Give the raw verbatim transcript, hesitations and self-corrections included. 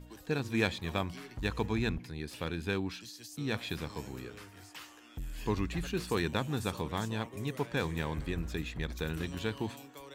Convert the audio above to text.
Teraz wyjaśnię wam, jak obojętny jest faryzeusz i jak się zachowuje. Porzuciwszy swoje dawne zachowania, nie popełnia on więcej śmiertelnych grzechów,